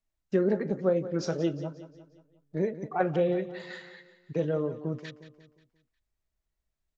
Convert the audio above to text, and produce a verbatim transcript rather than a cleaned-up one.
Yo creo que te puede incluso reír, ¿no? ¿Eh? ¿Cuál de, de lo cutre?